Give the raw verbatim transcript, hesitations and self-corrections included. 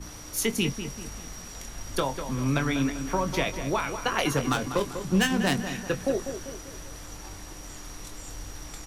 City Dock Marine Project. Wow, that is a mouthful. Now then, the port